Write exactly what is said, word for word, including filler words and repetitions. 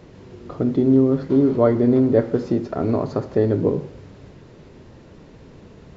Continuously widening deficits are not sustainable.